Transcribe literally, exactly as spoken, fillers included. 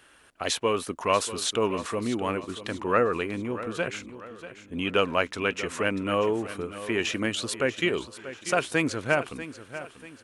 I suppose the cross was stolen from you while it was temporarily in your possession, and you don't like to let your friend know for fear she may suspect you. Such things have happened.